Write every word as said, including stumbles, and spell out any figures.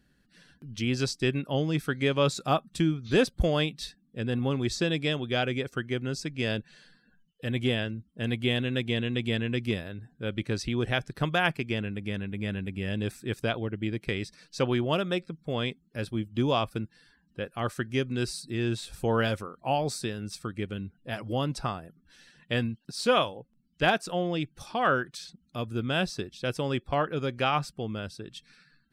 Jesus didn't only forgive us up to this point, and then when we sin again, we got to get forgiveness again and again and again and again and again and again, uh, because he would have to come back again and again and again and again if, if that were to be the case. So we want to make the point, as we do often, that our forgiveness is forever. All sins forgiven at one time. And so that's only part of the message. That's only part of the gospel message.